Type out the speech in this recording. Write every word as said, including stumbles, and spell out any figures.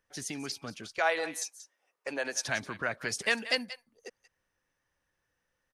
practicing with Splinter's guidance, and then it's time for breakfast. And and